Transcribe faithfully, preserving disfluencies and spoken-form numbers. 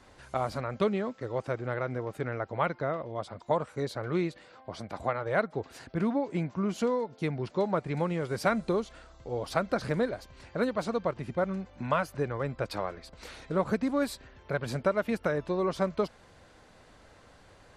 A San Antonio, que goza de una gran devoción en la comarca, o a San Jorge, San Luis o Santa Juana de Arco. Pero hubo incluso quien buscó matrimonios de santos o santas gemelas. El año pasado participaron más de noventa chavales. El objetivo es representar la fiesta de Todos los Santos